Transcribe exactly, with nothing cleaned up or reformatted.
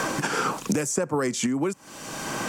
that separates you? What is